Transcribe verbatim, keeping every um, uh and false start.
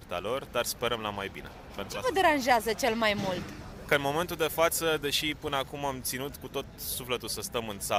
lor, dar sperăm la mai bine. Ce vă deranjează cel mai mult? Că în momentul de față, deși până acum am ținut cu tot sufletul să stăm în țară,